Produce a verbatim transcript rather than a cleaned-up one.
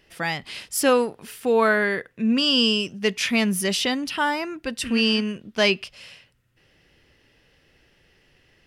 Different. So for me, the transition time between mm-hmm. like